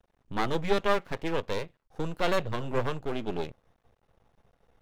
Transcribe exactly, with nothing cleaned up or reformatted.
মানৱীয়তাৰ খাতিৰতে সোনকালে ধন গ্ৰহণ কৰিবলৈ।